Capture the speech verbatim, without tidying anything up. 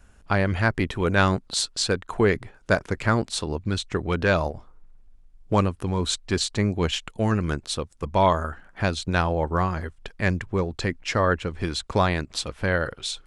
"I am happy to announce," said Quigg, "that the counsel of Mister Waddell, one of the most distinguished ornaments of the bar, has now arrived, and will take charge of his client's affairs."